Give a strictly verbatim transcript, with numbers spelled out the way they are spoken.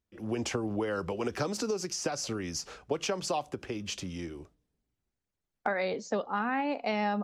winter wear, but when it comes to those accessories, what jumps off the page to you? All right, so I am